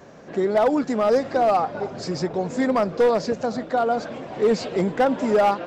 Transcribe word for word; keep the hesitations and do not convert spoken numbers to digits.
Que en la última década, si se confirman todas estas escalas, es en cantidad